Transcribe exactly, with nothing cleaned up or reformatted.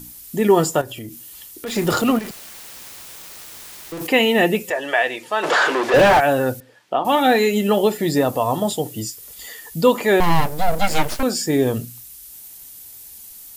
ديروا ان ستاتيو باش يدخلوا لك كاين هذيك تاع المعرفه ندخلوا كاع alors ils l'ont refusé apparemment son fils donc euh, deuxième chose c'est